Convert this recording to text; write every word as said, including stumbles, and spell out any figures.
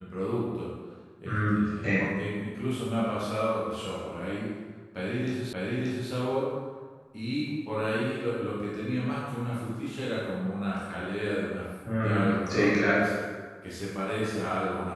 el producto. Mm, Este, sí. porque incluso me ha pasado, que yo por ahí pedir ese, pedir ese sabor y por ahí lo, lo que tenía más que una frutilla era como una jalea de, una, de Mm, algo, sí, ¿no? Que, claro. es, que se parece a algo,